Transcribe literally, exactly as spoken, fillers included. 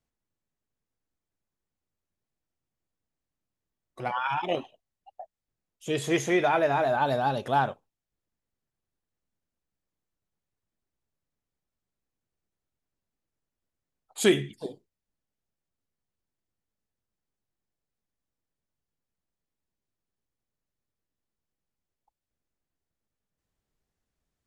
Claro. Sí, sí, sí, dale, dale, dale, dale, claro. Sí. Sí.